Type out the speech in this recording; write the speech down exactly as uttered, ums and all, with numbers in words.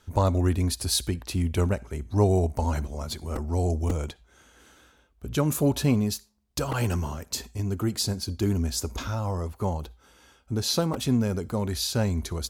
Bible readings to speak to you directly, raw Bible, as it were, raw word. But John fourteen is dynamite in the Greek sense of dunamis, the power of God. And there's so much in there that God is saying to us